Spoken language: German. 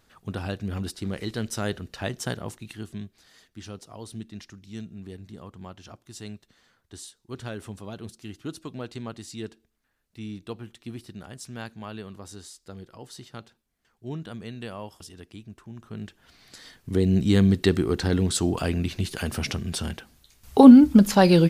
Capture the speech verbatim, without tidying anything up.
unterhalten. Wir haben das Thema Elternzeit und Teilzeit aufgegriffen. Wie schaut es aus mit den Studierenden? Werden die automatisch abgesenkt? Das Urteil vom Verwaltungsgericht Würzburg mal thematisiert. Die doppelt gewichteten Einzelmerkmale und was es damit auf sich hat. Und am Ende auch, was ihr dagegen tun könnt, wenn ihr mit der Beurteilung so eigentlich nicht einverstanden seid. Und mit zwei Gerüchten